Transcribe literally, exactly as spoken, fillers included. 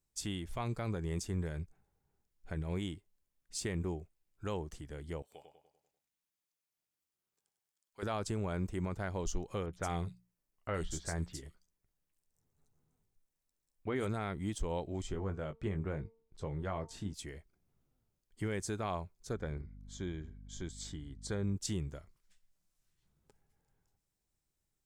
既方刚的年轻人很容易陷入肉体的诱惑。回到经文提摩太后书二章二十三节，唯有那愚拙无学问的辩论总要弃绝，因为知道这等事是起争竞的。